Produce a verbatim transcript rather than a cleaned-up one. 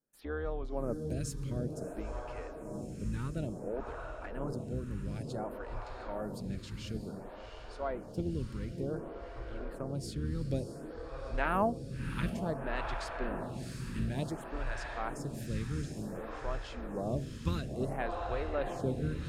Cereal was one of the best parts of being a kid. But now that I'm older, I know it's important to watch out for empty carbs and extra sugar. So I took a little break there, eating some of my cereal, but now I've tried Magic Spoon. And Magic Spoon has classic flavors and the crunch you love, but it has way less sugar